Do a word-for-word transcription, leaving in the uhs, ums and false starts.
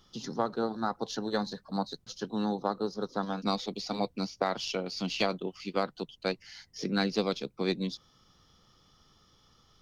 zwrócić uwagę na potrzebujących pomocy. Szczególną uwagę zwracamy na osoby samotne, starsze, sąsiadów i warto tutaj sygnalizować odpowiednim